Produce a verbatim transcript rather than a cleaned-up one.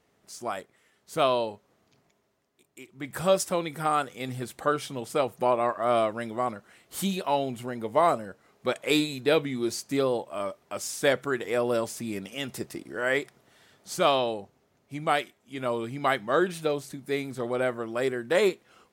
It's like, so it, because Tony Khan in his personal self bought our uh, Ring of Honor, he owns Ring of Honor, but A E W is still a, a separate L L C and entity, right? So he might, you know, he might merge those two things or whatever later date,